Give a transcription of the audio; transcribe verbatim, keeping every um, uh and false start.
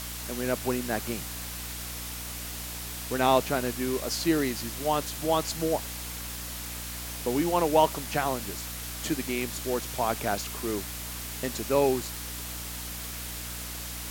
and we ended up winning that game. We're now trying to do a series. He wants, wants more. But we want to welcome challenges to the Game Sports Podcast crew and to those